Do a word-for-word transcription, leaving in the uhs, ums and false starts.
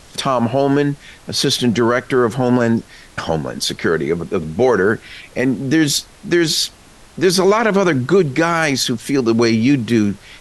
Tom Homan, Assistant Director of Homeland Homeland Security of the border, and there's there's there's a lot of other good guys who feel the way you do,